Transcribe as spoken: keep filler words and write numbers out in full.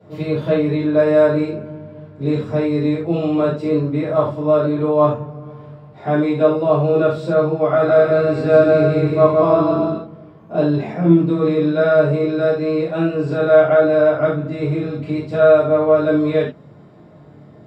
في خير الليالي لخير أمة بأفضل لغة. حمد الله نفسه على أنزاله فقال: الحمد لله الذي أنزل على عبده الكتاب ولم يجعل